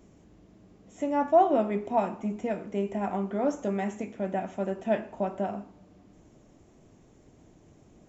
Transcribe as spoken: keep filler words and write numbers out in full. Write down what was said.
Singapore will report detailed data on gross domestic product for the third quarter